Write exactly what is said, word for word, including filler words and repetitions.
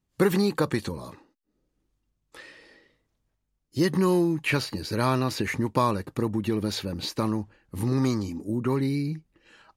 První kapitola. Jednou časně z rána se Šňupálek probudil ve svém stanu v Muminím údolí